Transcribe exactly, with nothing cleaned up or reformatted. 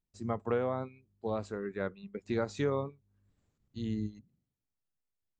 Si me aprueban, puedo hacer ya mi investigación y